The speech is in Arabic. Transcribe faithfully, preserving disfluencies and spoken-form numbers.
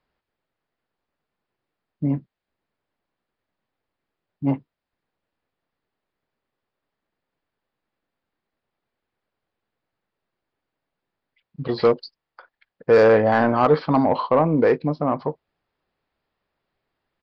مم. مم. بالظبط. آه، يعني عارف، انا مؤخرا بقيت مثلا افكر